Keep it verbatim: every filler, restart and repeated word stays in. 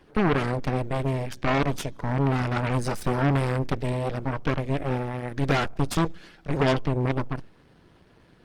oppure anche dei beni storici con la realizzazione anche dei laboratori eh, didattici rivolti in modo particolare